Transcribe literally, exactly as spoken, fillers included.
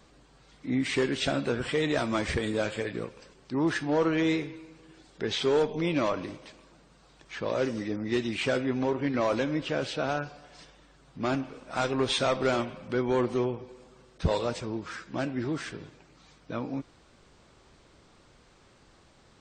این شعر چند دفعه خیلی هم من شنیدم خیلی دوش مرغی به صبح می نالید. شاعر میگه میگه دیشب یه مرغی ناله میکرد سحر، من عقل و صبرم ببرد و طاقت هوش، من بیهوش شدم. اون